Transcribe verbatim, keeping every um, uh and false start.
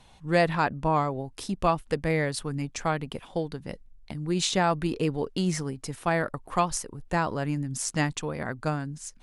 Red Hot Bar will keep off the bears when they try to get hold of it, and we shall be able easily to fire across it without letting them snatch away our guns.